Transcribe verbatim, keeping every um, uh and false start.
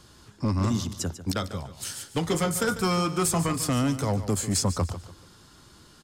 Mmh. L'Égypte. D'accord. Donc vingt-sept deux cent vingt-cinq quarante-neuf huit cent quatre.